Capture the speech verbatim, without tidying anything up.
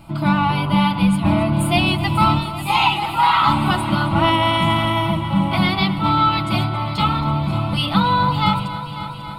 Cry that is heard. Save the frogs, save the frogs across the web. An important job we all have to